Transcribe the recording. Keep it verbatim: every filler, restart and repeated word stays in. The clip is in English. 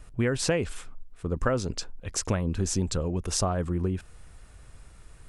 "We are safe, for the present," exclaimed Jacinto with a sigh of relief.